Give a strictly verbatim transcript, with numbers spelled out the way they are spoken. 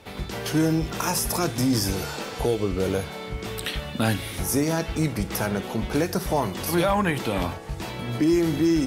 Für einen Astra Diesel Kurbelwelle. Nein. Seat Ibiza, eine komplette Front. Hab ich auch nicht da. B M W